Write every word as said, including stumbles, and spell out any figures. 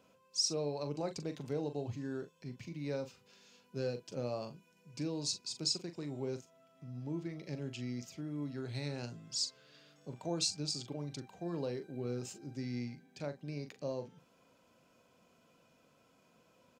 So I would like to make available here a P D F that uh, deals specifically with moving energy through your hands. Of course, this is going to correlate with the technique of